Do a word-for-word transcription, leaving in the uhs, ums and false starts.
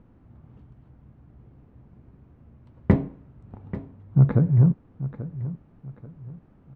Okay, yeah. Okay, yeah. Okay, yeah.